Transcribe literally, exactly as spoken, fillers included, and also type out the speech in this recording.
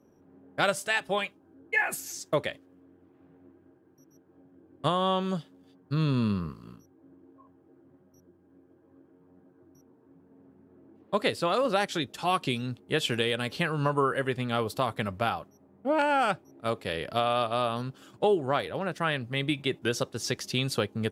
Got a stat point. Yes. Okay. Um. Hmm. Okay, so I was actually talking yesterday, and I can't remember everything I was talking about. Ah. Okay. Uh, um. Oh, right. I want to try and maybe get this up to sixteen so I can get